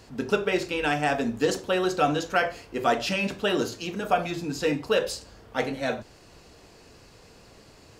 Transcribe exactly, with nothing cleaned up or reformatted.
The clip bass gain I have in this playlist on this track, if I change playlists, even if I'm using the same clips, I can have